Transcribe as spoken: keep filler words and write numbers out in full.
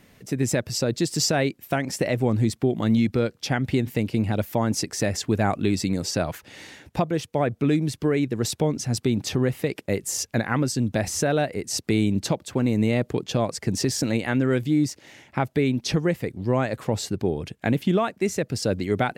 to this episode just to say thanks to everyone who's bought my new book, Champion Thinking: How to Find Success Without Losing Yourself. Published by Bloomsbury, the response has been terrific. It's an Amazon bestseller. It's been top twenty in the airport charts consistently, and the reviews have been terrific right across the board. And if you like this episode that you're about